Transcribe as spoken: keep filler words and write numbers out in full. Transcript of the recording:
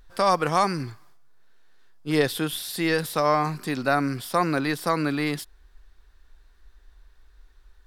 til Abraham. Jesus sa til dem, sannelig, sannelig,